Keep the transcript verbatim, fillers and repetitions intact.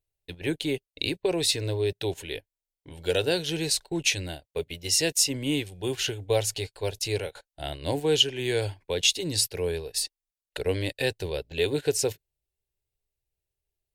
брюки и парусиновые туфли. В городах жили скучно, по пятьдесят семей в бывших барских квартирах, а новое жилье почти не строилось. Кроме этого, для выходцев